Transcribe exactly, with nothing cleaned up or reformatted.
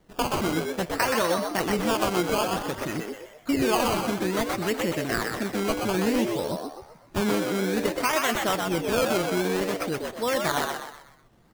The title that you have on your job description could be also something much richer than that, something much more meaningful. And we, we deprive ourselves of the ability of being able to explore that